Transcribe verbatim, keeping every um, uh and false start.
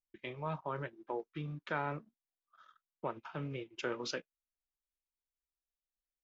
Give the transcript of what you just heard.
景灣海明道邊間雲吞麵最好食